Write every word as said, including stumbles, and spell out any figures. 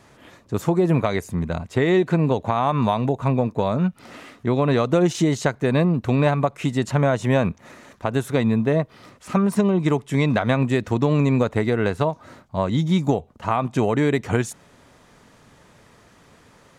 저 소개 좀 가겠습니다. 제일 큰 거 괌 왕복 항공권. 요거는 여덟 시에 시작되는 동네 한바 퀴즈에 참여하시면 받을 수가 있는데 삼 승을 기록 중인 남양주의 도동님과 대결을 해서 어, 이기고 다음 주 월요일에 결승